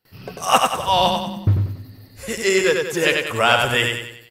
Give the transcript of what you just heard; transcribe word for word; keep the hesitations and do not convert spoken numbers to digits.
Oh, eat a dick, Gravity.